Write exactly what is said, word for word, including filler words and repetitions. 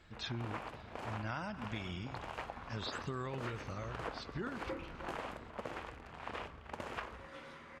to not be as thorough with our spiritual